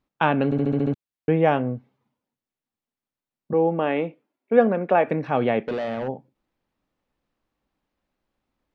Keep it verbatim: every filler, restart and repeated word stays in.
อ่านหนังหรือยังรู้ไหมเรื่องนั้นกลายเป็นข่าวใหญ่ไปแล้ว